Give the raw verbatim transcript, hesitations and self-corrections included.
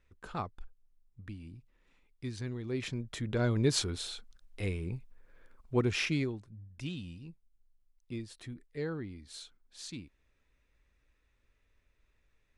The cup, B, is in relation to Dionysus, A, what a shield, D, is to Ares, C.